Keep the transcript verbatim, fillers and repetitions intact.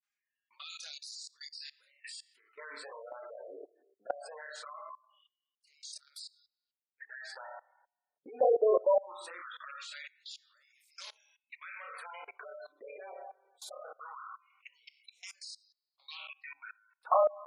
Carries in a lot of that. That's the next song. The next song. You know the Bible savers are the same. You might want to tell them because they have something wrong. It's a lot of different.